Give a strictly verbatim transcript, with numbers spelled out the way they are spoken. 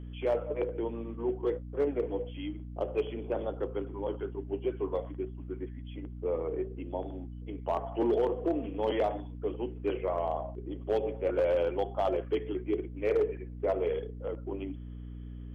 și asta este un lucru extrem de nociv. Asta și înseamnă că pentru noi, pentru bugetul, va fi destul de dificil să estimăm impactul. Oricum, noi am căzut deja impozitele locale pe clădiri nerezidențiale cu un